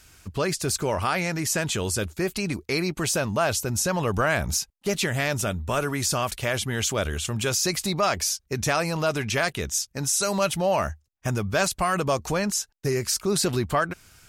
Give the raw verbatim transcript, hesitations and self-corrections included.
the place to score high-end essentials at fifty to eighty percent less than similar brands. Get your hands on buttery soft cashmere sweaters from just sixty bucks, Italian leather jackets, and so much more. And the best part about Quince, they exclusively partner...